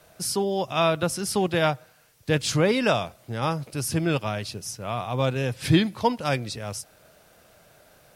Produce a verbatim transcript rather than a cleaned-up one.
so, äh, das ist so der, der Trailer, ja, des Himmelreiches. Ja, aber der Film kommt eigentlich erst.